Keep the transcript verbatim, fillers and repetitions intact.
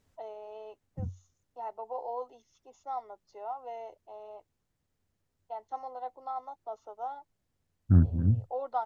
Ee, kız yani baba oğul ilişkisini anlatıyor ve e, yani tam olarak bunu anlatmasa da Hı e, hı. oradan